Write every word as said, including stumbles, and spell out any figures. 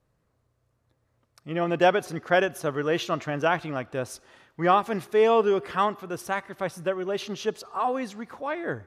You know, in the debits and credits of relational transacting like this, we often fail to account for the sacrifices that relationships always require.